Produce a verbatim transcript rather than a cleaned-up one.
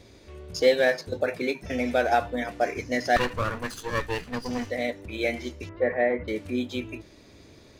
Save as के ऊपर click करने के बाद आपको यहाँ पर इतने सारे फॉर्मेट्स जो है देखने को मिलते हैं। पीएनजी पिक्चर है, जेपीजी